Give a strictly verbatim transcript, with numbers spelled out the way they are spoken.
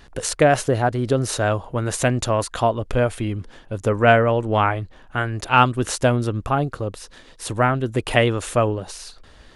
but scarcely had he done so when the centaurs caught the perfume of the rare old wine, and, armed with stones and pine clubs, surrounded the cave of Pholus.